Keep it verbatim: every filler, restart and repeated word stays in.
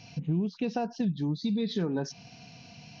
Juice के साथ सिर्फ जूस ही बेच रहे हो? लस्सी